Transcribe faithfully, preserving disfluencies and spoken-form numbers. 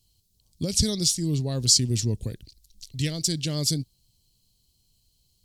Let's hit on the Steelers wide receivers real quick. Deontay Johnson,